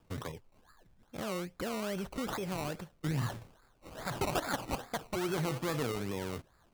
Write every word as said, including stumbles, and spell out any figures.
Oh God, of course it had. Was it her brother-in-law?